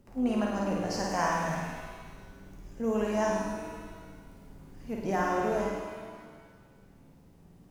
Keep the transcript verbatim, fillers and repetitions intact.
พรุ่งนี้มันวันหยุดราชการไงรู้หรือยังหยุดยาวด้วย